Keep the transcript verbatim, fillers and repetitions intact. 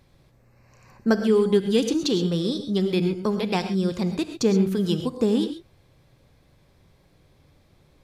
Mặc dù được giới chính trị Mỹ nhận định ông đã đạt nhiều thành tích trên phương diện quốc tế,